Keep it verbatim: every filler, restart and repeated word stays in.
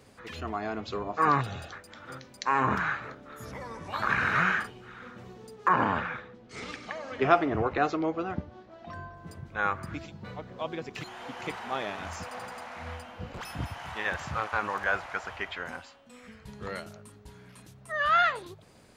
Make sure my items are off. Uh, uh, uh, you having an orgasm over there? No. All because I kick, you kicked my ass. Yes, I'm having an orgasm because I kicked your ass. Right.